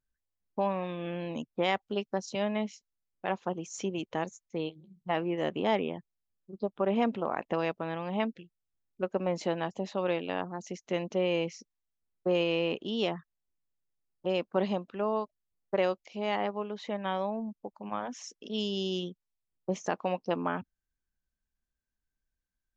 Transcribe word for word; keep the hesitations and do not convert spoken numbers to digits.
con qué aplicaciones para facilitarse la vida diaria. Porque, por ejemplo, ah, te voy a poner un ejemplo. Lo que mencionaste sobre las asistentes de I A. Eh, por ejemplo, creo que ha evolucionado un poco más y está como que más